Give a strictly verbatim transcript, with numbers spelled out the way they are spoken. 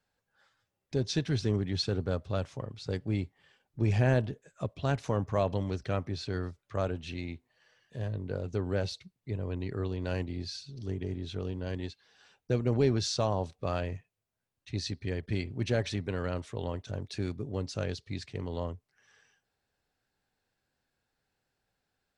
That's interesting what you said about platforms. Like we, we had a platform problem with CompuServe, Prodigy, and uh, the rest, you know, in the early nineties, late eighties, early nineties, that in a way was solved by T C P I P, which actually had been around for a long time too, but once I S Ps came along.